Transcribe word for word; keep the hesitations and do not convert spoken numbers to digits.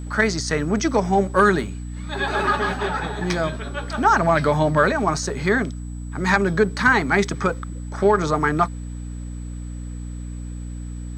Crazy saying, would you go home early? And you go, no, I don't want to go home early. I want to sit here and I'm having a good time. I used to put quarters on my knuckles.